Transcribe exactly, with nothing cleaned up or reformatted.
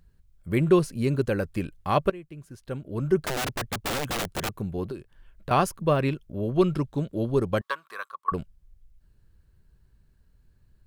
Windows இயங்குதளத்தில் operating system ஒன்றுக்கு மேற்பட்ட பைல்களைத் திறக்கும்போது டாஸ்க்பாரில் ஒவ்வொன்றுக்கும் ஒவ்வொரு பட்டன் திறக்கப்படும்.